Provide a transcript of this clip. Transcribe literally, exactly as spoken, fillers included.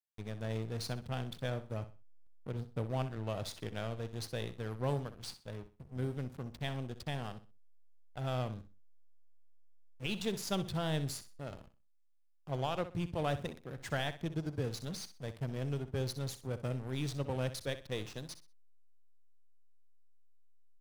And they, they sometimes have the what is the wanderlust, you know. They just they they're roamers. They moving from town to town. Um, agents sometimes. Uh, A lot of people, I think, are attracted to the business. They come into the business with unreasonable expectations.